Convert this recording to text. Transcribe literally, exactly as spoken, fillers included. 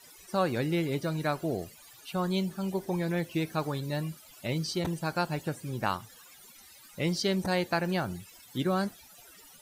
열릴 예정이라고 션인 한국 공연을 기획하고 있는 엔씨엠사가 밝혔습니다. 엔씨엠사에 따르면 이러한